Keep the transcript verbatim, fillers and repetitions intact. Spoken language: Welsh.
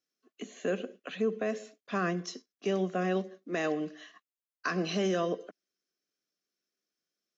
Aethir rhywbeth paent gulddail mewn angheuol.